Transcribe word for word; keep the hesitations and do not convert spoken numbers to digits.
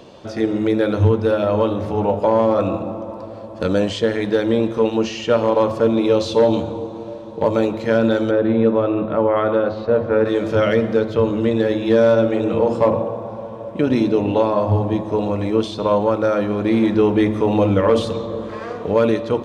من الهدى والفرقان، فمن شهد منكم الشهر فليصم، ومن كان مريضا أو على سفر فعدة من أيام أخر، يريد الله بكم اليسر ولا يريد بكم العسر ولتكملوا